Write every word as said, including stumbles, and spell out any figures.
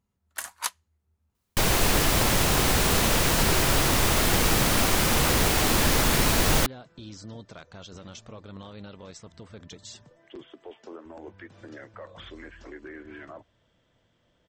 I iznutra, kaže za naš program novinar Vojislav Tufekdžić. Tu se postavlja mnogo pitanja kako su mislili da izađe na